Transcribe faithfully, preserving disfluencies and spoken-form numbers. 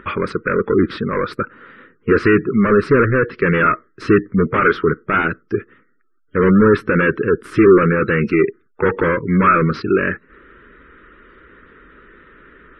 vahva se pelko yksinolosta. Ja sit mä olin siellä hetken ja sit mun parisuhde päättyi. Ja mä muistan, että et silloin jotenkin koko maailma silleen